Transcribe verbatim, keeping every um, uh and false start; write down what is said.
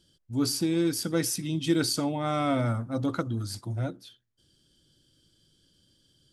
Você, você vai seguir em direção à, à Doca doze, correto?